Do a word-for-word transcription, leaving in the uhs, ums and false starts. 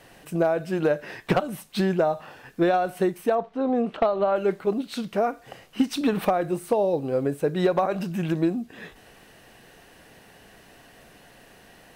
tinerciyle, gaspçıyla veya seks yaptığım insanlarla konuşurken hiçbir faydası olmuyor. Mesela bir yabancı dilimin